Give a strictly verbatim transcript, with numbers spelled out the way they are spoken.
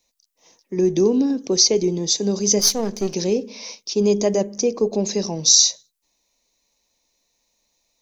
Le Dôme possède une sonorisation intégrée qui n'est adaptée qu'aux conférences.